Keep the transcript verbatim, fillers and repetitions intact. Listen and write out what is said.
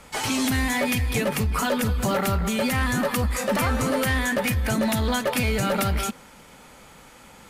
के भूखल पर बिया हो बबुआ दी कमल के रखी